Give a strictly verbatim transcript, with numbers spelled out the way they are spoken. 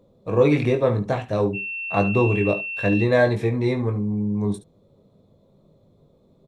الراجل جايبها من تحت قوي على الدغري بقى، خلينا يعني فهمني ايه من من